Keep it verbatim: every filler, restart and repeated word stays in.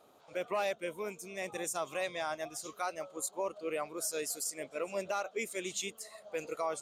Pe ploaie, pe vânt, nu ne-a interesat vremea, ne-am descurcat, ne-am pus corturi, am vrut să-i susținem pe români, dar îi felicit pentru că au ajuns